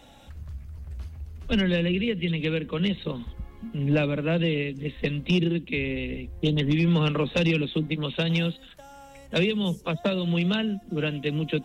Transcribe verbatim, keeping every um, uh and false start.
Bueno, la alegría tiene que ver con eso. La verdad de, de sentir que quienes vivimos en Rosario los últimos años habíamos pasado muy mal durante mucho